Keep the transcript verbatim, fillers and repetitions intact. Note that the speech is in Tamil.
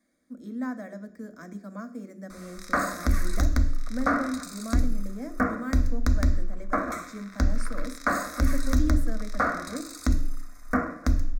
இல்லாத அளவுக்கு அதிகமாக இருந்தமையை சுட்டிக்காட்டியுள்ள மெல்பர்ன் விமான நிலைய விமான போக்குவரத்து தலைவர் ஜிம் பராசோஸ் இந்த புதிய சேவைகளானது